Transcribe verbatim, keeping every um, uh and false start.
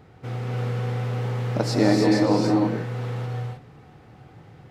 That's the angle cylinder.